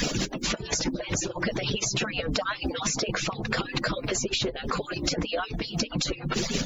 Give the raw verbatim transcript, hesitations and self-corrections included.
First, let's look at the history of diagnostic fault code composition according to the O P D two.